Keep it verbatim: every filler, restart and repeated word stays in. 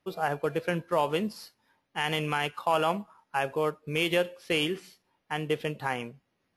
I have got different province, and in my column I've got major sales and different time.